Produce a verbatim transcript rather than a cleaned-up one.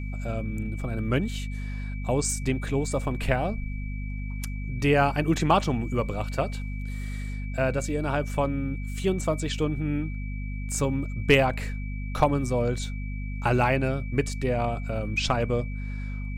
ähm, von einem Mönch aus dem Kloster von Kerl, der ein Ultimatum überbracht hat, äh, dass ihr innerhalb von vierundzwanzig Stunden zum Berg kommen sollt, alleine mit der ähm, Scheibe,